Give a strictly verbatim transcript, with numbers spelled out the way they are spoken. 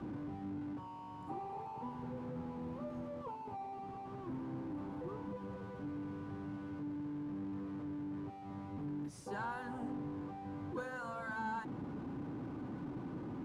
The sun will rise.